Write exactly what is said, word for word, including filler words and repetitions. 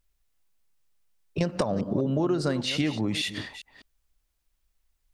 Então, o Muros Antigos